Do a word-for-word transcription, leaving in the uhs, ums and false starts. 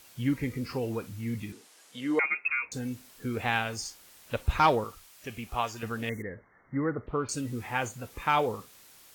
You can control what you do. You are the person who has the power to be positive or negative. You are the person who has the power